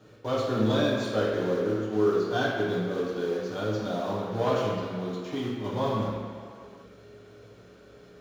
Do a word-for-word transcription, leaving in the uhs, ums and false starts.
Western land speculators were as active in those days as now, and Washington was chief among them.